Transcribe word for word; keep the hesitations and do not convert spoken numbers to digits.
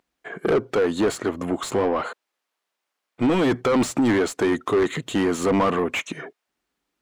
Это если в двух словах. Ну и там с невестой кое-какие заморочки.